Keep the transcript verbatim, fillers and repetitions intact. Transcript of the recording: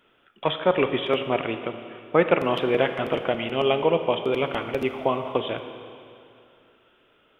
Oscar lo fissò smarrito, poi tornò a sedere accanto al camino all'angolo opposto della camera di Juan José.